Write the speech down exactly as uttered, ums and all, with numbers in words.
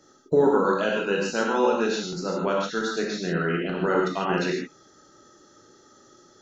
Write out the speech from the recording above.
Porter edited several editions of Webster's Dictionary and wrote on education.